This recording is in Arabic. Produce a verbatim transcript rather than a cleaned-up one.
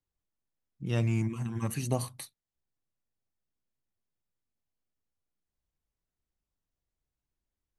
يعني ما ما فيش ضغط.